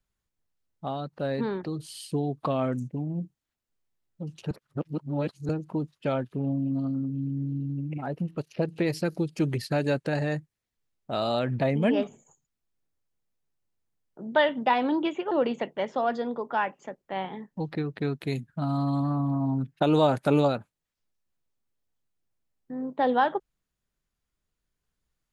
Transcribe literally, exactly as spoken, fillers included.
आता है हम्म। तो सौ काट दूं, पत्थर को चाटूं। आई थिंक पत्थर पे ऐसा कुछ जो घिसा जाता है, डायमंड। यस। पर डायमंड किसी को उड़ ही सकता है, सौ जन को काट सकता है। ओके ओके ओके, हाँ तलवार तलवार। हम्म, तलवार को